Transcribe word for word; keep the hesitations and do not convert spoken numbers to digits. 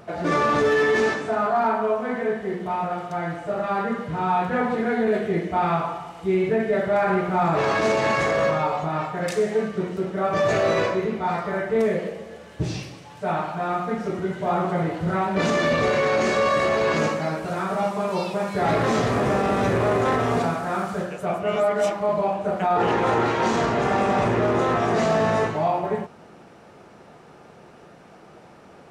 Sarah no make parang kai Sarah yukha jauh sila yuk pa kita jaga nikah pa kerja pun sukram jadi pa kerja saat nanti sebelum paru kali kerang terang ramah umpan jari saat nanti sebelum ramah bom setar